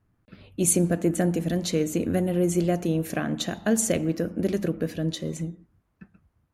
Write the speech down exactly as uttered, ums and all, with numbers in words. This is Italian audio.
I simpatizzanti francesi vennero esiliati in Francia al seguito delle truppe francesi.